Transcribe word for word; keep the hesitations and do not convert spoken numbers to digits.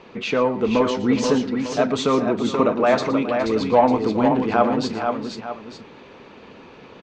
show. The most recent episode that we put up last week is Gone with the Wind, if you haven't listened.